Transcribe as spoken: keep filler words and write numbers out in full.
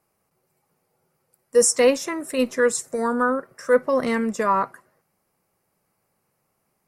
The station features former Triple M jock